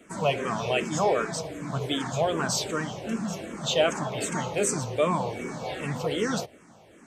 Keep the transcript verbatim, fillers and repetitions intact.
like uh, like yours, would be more or less straight. The shaft would be straight. This is bowed, and for years